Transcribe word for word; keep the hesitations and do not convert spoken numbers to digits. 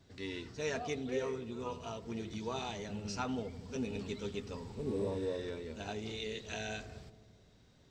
Okay. Saya yakin beliau juga uh, punya jiwa yang hmm. sama kan dengan kita-kita. Oh, ya, ya, ya. Dari uh,